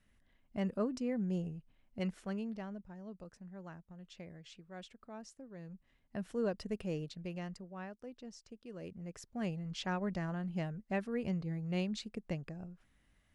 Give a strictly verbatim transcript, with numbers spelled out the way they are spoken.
And oh dear me, and flinging down the pile of books in her lap on a chair, she rushed across the room and flew up to the cage and began to wildly gesticulate and explain and shower down on him every endearing name she could think of.